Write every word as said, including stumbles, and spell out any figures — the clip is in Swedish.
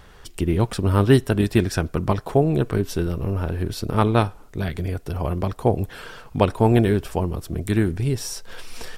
det också, men han ritade ju till exempel balkonger på utsidan av de här husen. Alla lägenheter har en balkong. Och balkongen är utformad som en gruvhiss.